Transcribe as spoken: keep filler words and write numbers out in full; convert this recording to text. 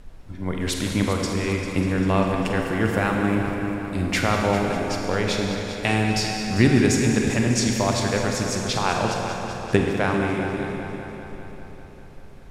And what you're speaking about today in your love and care for your family, in travel and exploration, and really this independence you fostered ever since a child that your family